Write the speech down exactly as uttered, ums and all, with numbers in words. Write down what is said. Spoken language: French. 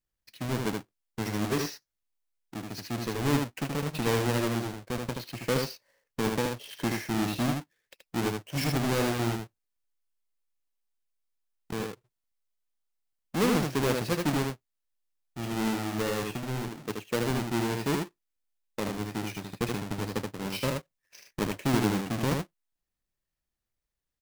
Qu'est-ce qu'il veut en fait? Je le laisse. Et parce que ça veut tout le temps qu'il arrive à la maison, peu importe ce qu'il fasse, peu importe ce que je fais aussi, il va toujours venir à la maison. Ouais. Non, justement, c'est ça qui est bien. Bah, bah, tu parlais de dégraisser, enfin, de dégraisser, je sais pas si on peut dire ça pour un chat, mais avec lui, il est tout le temps.